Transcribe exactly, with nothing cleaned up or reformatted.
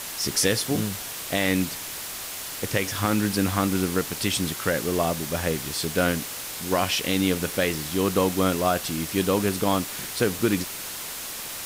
successful, mm. and it takes hundreds and hundreds of repetitions to create reliable behavior. So don't rush any of the phases. Your dog won't lie to you. If your dog has gone, so good